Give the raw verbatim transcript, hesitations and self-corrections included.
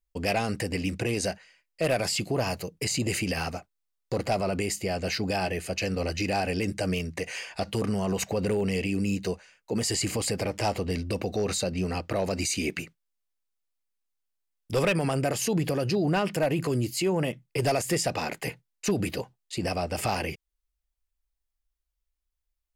garante dell'impresa, era rassicurato e si defilava. Portava la bestia ad asciugare facendola girare lentamente attorno allo squadrone riunito come se si fosse trattato del dopocorsa di una prova di siepi. «Dovremmo mandar subito laggiù un'altra ricognizione e dalla stessa parte. Subito!» si dava da fare.